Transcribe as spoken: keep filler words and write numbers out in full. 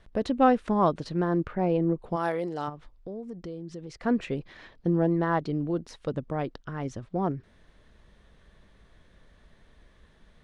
Better by far that a man pray and require in love all the dames of his country, than run mad in woods for the bright eyes of one.